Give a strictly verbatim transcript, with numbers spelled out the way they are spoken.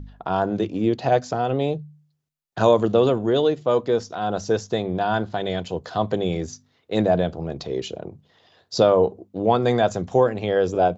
on the E U taxonomy. However, those are really focused on assisting non-financial companies in that implementation. So one thing that's important here is that